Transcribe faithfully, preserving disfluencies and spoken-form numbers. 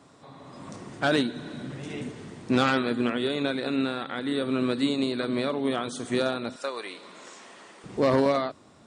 علي نعم ابن عيينة، لأن علي بن المديني لم يروي عن سفيان الثوري وهو